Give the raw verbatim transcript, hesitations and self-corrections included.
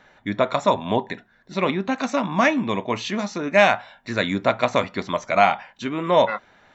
豊かさを持ってる。その豊かさマインドのこの周波数が、実は豊かさを引き寄せますから、自分の